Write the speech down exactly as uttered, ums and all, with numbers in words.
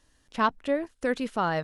Chapter thirty-five.